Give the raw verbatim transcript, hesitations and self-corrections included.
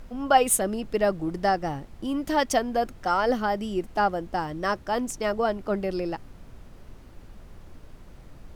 ಮುಂಬೈ ಸಮೀಪಿರ ಗುಡ್ಡ್‌ದಾಗ ಇಂಥಾ ಛಂದದ್ ಕಾಲ್‌ಹಾದಿ ಇರ್ತಾವಂತ ನಾ ಕನ್ಸ್‌ನ್ಯಾಗೂ ಅನ್ಕೊಂಡಿರ್ಲಿಲ್ಲ.